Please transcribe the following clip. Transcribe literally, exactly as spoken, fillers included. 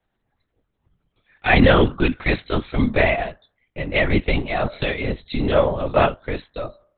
I know good crystals from bad, and everything else there is to know about crystal.